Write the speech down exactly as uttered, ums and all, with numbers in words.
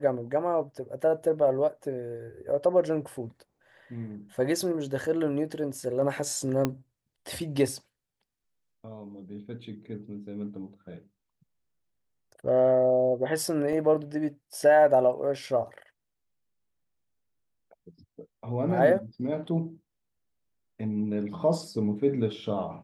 من الجامعة، وبتبقى تلات ارباع الوقت يعتبر جانك فود. امم. فجسمي مش داخل له النيوترينتس اللي انا حاسس انها تفيد جسمي. اه، ما بيفتش الجسم زي ما انت متخيل. فبحس ان ايه برضو دي بتساعد على وقوع الشعر هو انا اللي معايا. سمعته ان الخس مفيد للشعر،